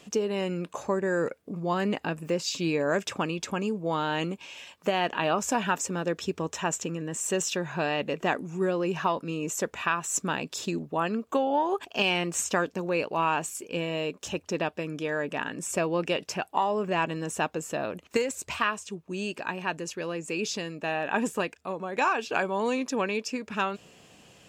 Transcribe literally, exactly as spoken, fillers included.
did in quarter one of this year of twenty twenty-one, that I also have some other people testing in the sisterhood that really helped me surpass my Q one goal and start the weight loss. It kicked it up in gear again. So we'll get to all of that in this episode. This past week, I had this realization that I was like, oh my gosh, I'm only twenty-two pounds.